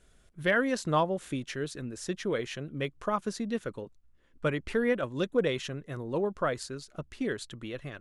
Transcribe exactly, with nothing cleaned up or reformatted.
Various novel features in this situation make prophecy difficult, but a period of liquidation and lower prices appears to be at hand.